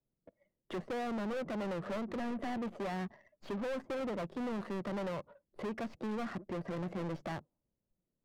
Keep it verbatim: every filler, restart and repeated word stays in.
女性を守るためのフロントラインサービスや司法制度が機能するための追加資金は発表されませんでした。